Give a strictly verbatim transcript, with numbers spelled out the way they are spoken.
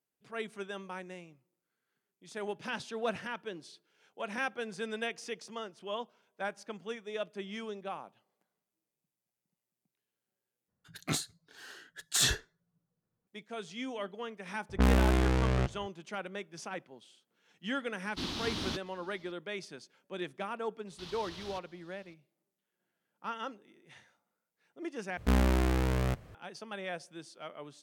Pray for them by name. You say, well, Pastor, what happens? What happens in the next six months? Well, that's completely up to you and God. Because you are going to have to get out of your comfort zone to try to make disciples. You're going to have to pray for them on a regular basis. But if God opens the door, you ought to be ready. I, I'm. Let me just ask. I, somebody asked this. I, I was